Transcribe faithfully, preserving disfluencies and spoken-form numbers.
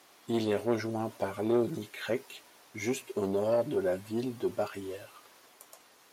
Il est rejoint par l'Eoni Creek juste au nord de la ville de Barriere.